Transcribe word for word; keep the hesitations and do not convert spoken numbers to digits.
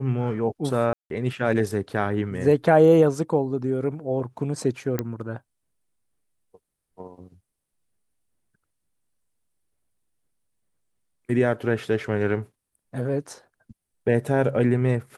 mu Uf. yoksa geniş aile zekayı mı? Zekaya yazık oldu diyorum. Orkun'u seçiyorum burada. O, bir diğer tur eşleşmelerim. Evet. Beter Ali mi